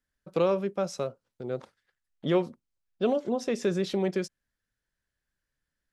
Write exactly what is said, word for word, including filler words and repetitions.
a prova e passar, entendeu? E eu, eu não, não sei se existe muito isso